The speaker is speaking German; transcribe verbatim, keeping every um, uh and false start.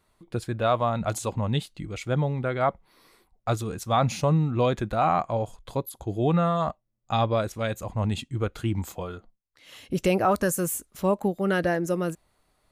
dass wir da waren, als es auch noch nicht die Überschwemmungen da gab. Also es waren schon Leute da, auch trotz Corona, aber es war jetzt auch noch nicht übertrieben voll. Ich denke auch, dass es vor Corona da im Sommer